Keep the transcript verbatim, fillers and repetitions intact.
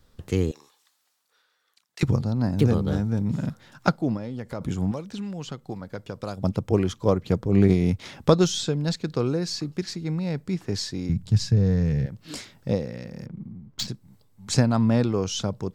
Τι... Τίποτα, ναι. Τίποτα. Δεν, δεν... Ακούμε για κάποιους βομβαρδισμούς, ακούμε κάποια πράγματα πολύ σκόρπια, πολύ... Πάντως, μιας και το λες, υπήρξε και μια επίθεση και σε, ε, σε, σε ένα μέλος από